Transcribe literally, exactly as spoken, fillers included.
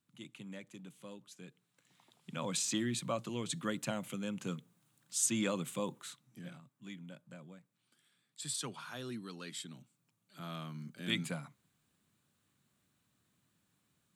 get connected to folks that, you know, are serious about the Lord. It's a great time for them to see other folks. Yeah, uh, lead them that, that way. It's just so highly relational. Um, and Big time.